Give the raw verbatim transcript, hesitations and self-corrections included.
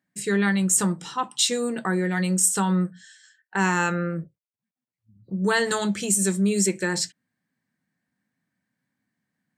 if you're learning some pop tune or you're learning some um, well-known pieces of music that